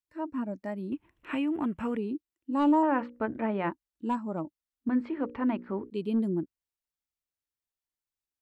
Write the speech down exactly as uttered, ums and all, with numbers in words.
सा भारतारि हायुं अनफावरि लाला राजपत रायआ लाहौराव मोनसे होबथानायखौ दैदेनदोंमोन।